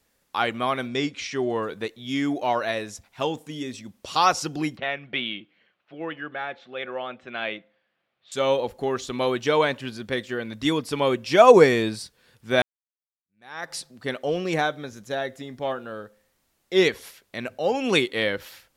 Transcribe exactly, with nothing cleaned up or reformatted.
I want to make sure that you are as healthy as you possibly can be for your match later on tonight. So, of course, Samoa Joe enters the picture, and the deal with Samoa Joe is that Max can only have him as a tag team partner if, and only if,